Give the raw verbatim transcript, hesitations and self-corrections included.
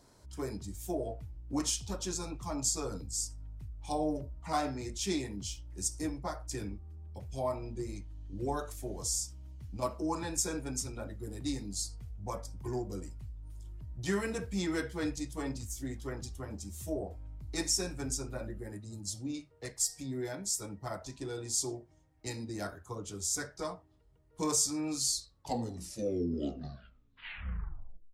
twenty-four, which touches on concerns how climate change is impacting upon the workforce, not only in Saint Vincent and the Grenadines, but globally. During the period twenty twenty-three to twenty twenty-four, in Saint Vincent and the Grenadines, we experienced, and particularly so in the agricultural sector, persons coming forward